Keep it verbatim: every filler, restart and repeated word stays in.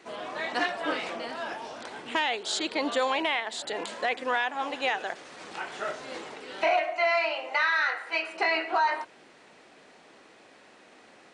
Hey, she can join Ashton. They can ride home together. fifteen, nine, six, two plus